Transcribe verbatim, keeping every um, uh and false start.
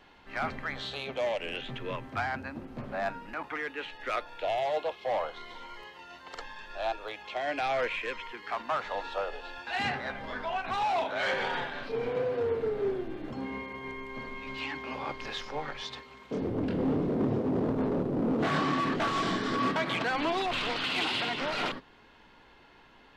Just received orders to abandon and nuclear destruct all the forests and return our ships to commercial service. Dad, we're going home! You can't blow up this forest. Thank you, now move! You're not gonna go.